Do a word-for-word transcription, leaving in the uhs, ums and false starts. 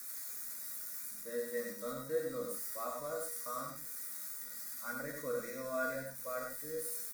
Desde entonces los papas han, han recorrido varias partes